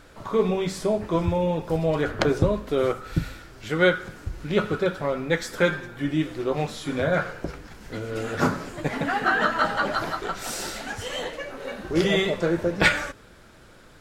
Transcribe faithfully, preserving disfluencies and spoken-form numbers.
Comment ils sont, comment, comment on les représente, euh, je vais lire peut-être un extrait du livre de Laurence Sunaire. Euh... oui, on t'avait pas dit.